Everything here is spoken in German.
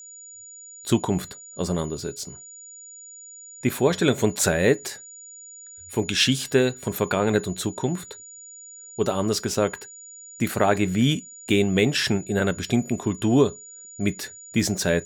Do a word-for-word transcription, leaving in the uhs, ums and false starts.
Zukunft auseinandersetzen. Die Vorstellung von Zeit, von Geschichte, von Vergangenheit und Zukunft, oder anders gesagt, die Frage, wie gehen Menschen in einer bestimmten Kultur mit diesen Zeiten